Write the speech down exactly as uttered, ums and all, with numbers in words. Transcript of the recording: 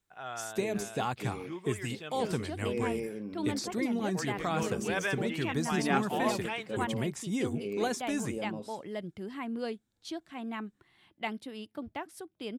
Stamps dot com is the ultimate no-brainer. It streamlines your processes to make your business more efficient, which makes you less busy. Đảng bộ lần thứ hai mươi trước hai năm. Đáng chú ý, công tác xúc tiến